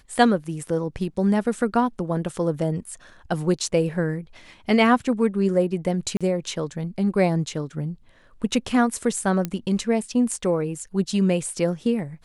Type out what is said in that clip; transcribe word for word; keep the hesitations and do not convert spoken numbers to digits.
Some of these little people never forgot the wonderful events of which they heard, and afterward related them to their children and grandchildren, which accounts for some of the interesting stories which you may still hear.